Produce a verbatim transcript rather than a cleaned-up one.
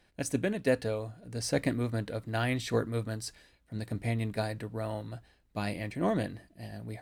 That's the Benedetto, the second movement of nine short movements from the Companion Guide to Rome by Andrew Norman. And we